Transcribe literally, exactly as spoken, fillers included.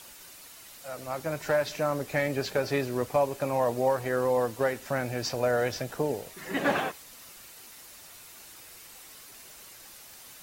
I'm not going to trash John McCain just because he's a Republican or a war hero or a great friend who's hilarious and cool.